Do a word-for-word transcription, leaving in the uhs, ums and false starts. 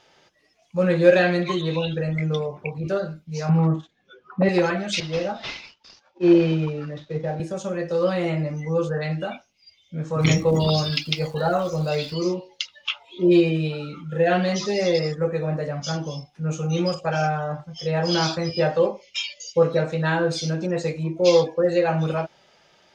Bueno, yo realmente llevo emprendiendo poquito, digamos medio año si llega, y me especializo sobre todo en embudos de venta. Me formé con Quique Jurado, con David Turu, y realmente es lo que comenta Gianfranco. Nos unimos para crear una agencia top, porque al final, si no tienes equipo, puedes llegar muy rápido